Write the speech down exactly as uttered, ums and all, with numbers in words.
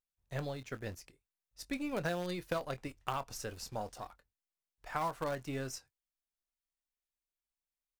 Emily Travinsky. Speaking with Emily felt like the opposite of small talk. Powerful ideas,